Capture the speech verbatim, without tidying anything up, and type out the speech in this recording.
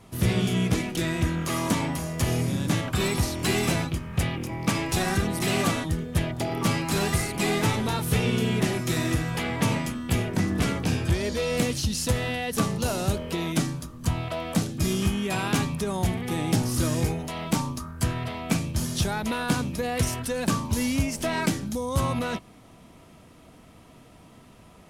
best to please that woman.